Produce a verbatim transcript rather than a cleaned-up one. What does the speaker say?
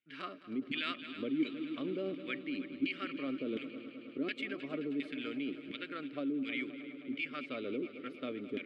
మిథిల మరియు అంగ వంటి బీహార్ ప్రాంతాలలో ప్రాచీన భారతదేశంలోని మత గ్రంథాలు మరియు ఇతిహాసాలలో ప్రస్తావించారు.